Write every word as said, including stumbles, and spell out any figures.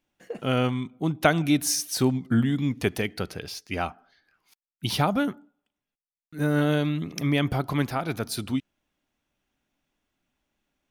ähm, und dann geht's zum Lügendetektortest. Ja, ich habe ähm, mir ein paar Kommentare dazu durch